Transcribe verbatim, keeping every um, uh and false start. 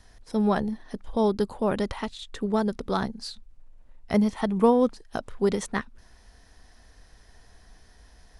Someone had pulled the cord attached to one of the blinds, and it had rolled up with a snap.